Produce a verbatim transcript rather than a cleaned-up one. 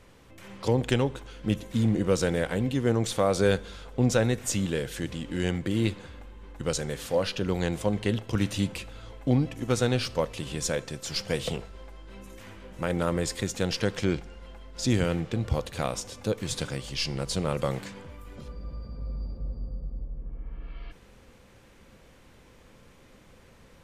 Grund genug, mit ihm über seine Eingewöhnungsphase und seine Ziele für die ÖMB, über seine Vorstellungen von Geldpolitik und über seine sportliche Seite zu sprechen. Mein Name ist Christian Stöckl. Sie hören den Podcast der Österreichischen Nationalbank.